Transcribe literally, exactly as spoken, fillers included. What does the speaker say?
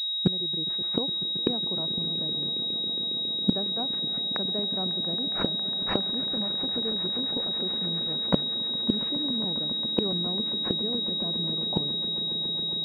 на ребре часов и аккуратно надавил. Дождавшись, когда экран загорится, со свистом отцепил бутылку отточенным жестом. Еще немного, и он научится делать это одной рукой.